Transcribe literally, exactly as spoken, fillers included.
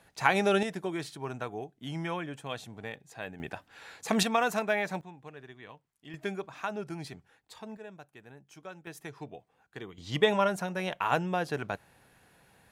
장인어른이 듣고 계실지 모른다고 익명을 요청하신 분의 사연입니다. 삼십만 원 상당의 상품 보내드리고요. 일 등급 한우 등심 천 그램 받게 되는 주간베스트 후보, 그리고 이백만 원 상당의 안마제를 받